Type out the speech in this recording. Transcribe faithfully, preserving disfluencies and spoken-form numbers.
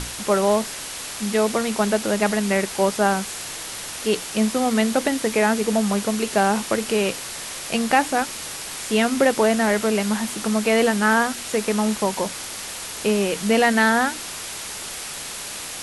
por vos. Yo por mi cuenta tuve que aprender cosas que en su momento pensé que eran así como muy complicadas porque en casa siempre pueden haber problemas así como que de la nada se quema un foco. Eh, de la nada